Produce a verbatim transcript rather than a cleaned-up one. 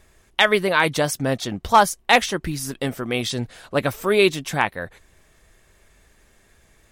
Everything I just mentioned, plus extra pieces of information like a free agent tracker.